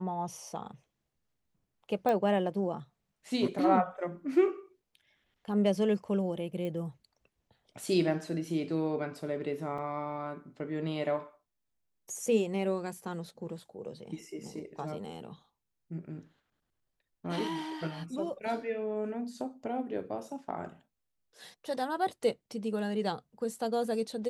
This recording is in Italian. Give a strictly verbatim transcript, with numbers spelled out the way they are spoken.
mossa, che poi è uguale alla tua. Sì, tra l'altro. Cambia solo il colore, credo. Sì, penso di sì, tu penso l'hai presa proprio nero. Sì, nero castano scuro scuro, sì. Sì, sì, sì, Quasi esatto. nero. Mm-mm. No, io non so Boh. proprio, non so proprio cosa fare. Cioè, da una parte ti dico la verità, questa cosa che ci ha detto